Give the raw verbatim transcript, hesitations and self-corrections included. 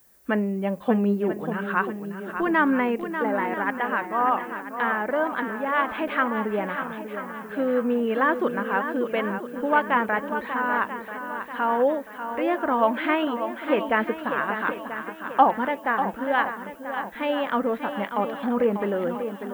มันยังคงมีอยู่นะคะผู้นำในหลายๆรัฐนะคะก็เริ่มอนุญาตให้ทางโรงเรียนนะคะคือมีล่าสุดนะคะคือเป็นผู้ว่าการรัฐยูทาห์เขาเรียกร้องให้เขตการศึกษาค่ะออกมาตรการเพื่อให้เอาโทรศัพท์เนี่ยออกจากห้องเรียนไปเลย